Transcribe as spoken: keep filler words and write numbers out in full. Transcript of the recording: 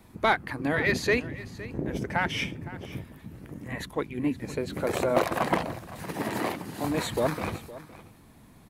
back, and there it is. See, there's the cache. Yeah, it's quite unique, this is, because uh, on this one